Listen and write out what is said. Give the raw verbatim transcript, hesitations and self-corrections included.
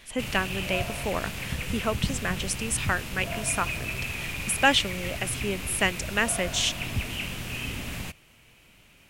had done the day before, he hoped His Majesty's heart might be softened, especially as he had sent a message